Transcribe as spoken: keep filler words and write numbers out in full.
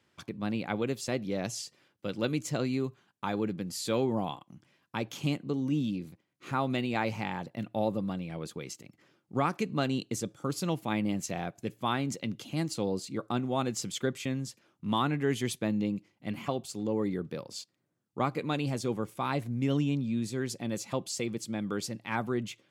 pocket money, I would have said yes. But let me tell you, I would have been so wrong. I can't believe how many I had and all the money I was wasting. Rocket Money is a personal finance app that finds and cancels your unwanted subscriptions, monitors your spending, and helps lower your bills. Rocket Money has over five million users and has helped save its members an average